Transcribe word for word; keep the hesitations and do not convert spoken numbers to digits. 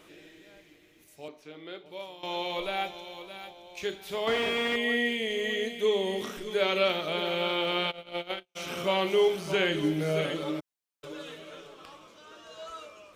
فاطمه بالد که توی دخترش خانوم زینب